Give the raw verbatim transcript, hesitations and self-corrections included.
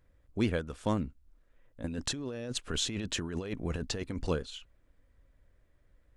We had the fun, and the two lads proceeded to relate what had taken place.